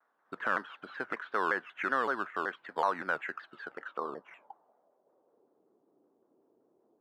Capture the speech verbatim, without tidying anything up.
The term specific storage generally refers to volumetric specific storage.